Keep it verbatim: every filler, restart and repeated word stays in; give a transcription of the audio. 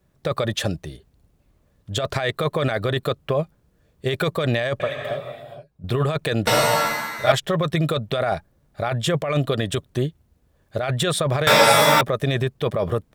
କରିଛନ୍ତି, ଯଥା ଏକକ ନାଗରିକତ୍ୱ, ଏକକ ନ୍ୟାୟପାଳିକା, ଦୃଢ଼ କେନ୍ଦ୍ର, ରାଷ୍ଟ୍ରପତିଙ୍କ ଦ୍ୱାରା ରାଜ୍ୟପାଳଙ୍କ ନିଯୁକ୍ତି, ରାଜ୍ୟସଭାରେ ପ୍ରତିନିଧିତ୍ୱ ପ୍ରଭୃତି।